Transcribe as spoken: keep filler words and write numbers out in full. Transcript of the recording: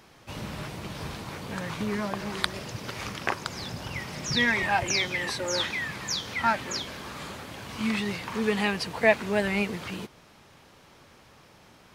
Deer all over it. It's very hot here in Minnesota. Hot. Usually, we've been having some crappy weather, ain't we, Pete?